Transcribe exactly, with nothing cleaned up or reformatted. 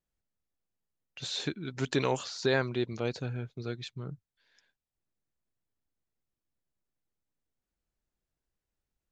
Das hi- wird denen auch sehr im Leben weiterhelfen, sag ich mal.